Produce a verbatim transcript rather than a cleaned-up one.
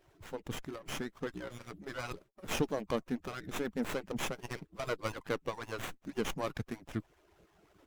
fontos különbség, hogy mivel sokan kattintanak, és egyébként szerintem Sanyi, én veled vagyok ebben, hogy ez ügyes marketing trükk.